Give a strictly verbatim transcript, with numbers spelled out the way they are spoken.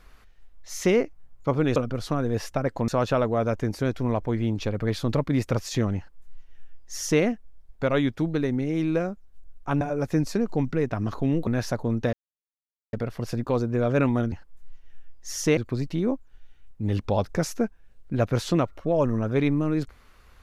Se proprio la persona deve stare con social, guarda, attenzione, tu non la puoi vincere perché ci sono troppe distrazioni. Se però YouTube e le mail hanno l'attenzione completa, ma comunque non sta con te, per forza di cose deve avere un... Se è positivo, nel podcast la persona può non avere in mano